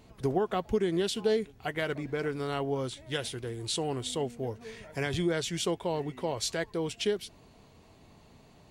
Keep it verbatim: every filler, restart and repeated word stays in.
The work I put in yesterday, I got to be better than I was yesterday, and so on and so forth. And as you, as you so-called, we call stack those chips.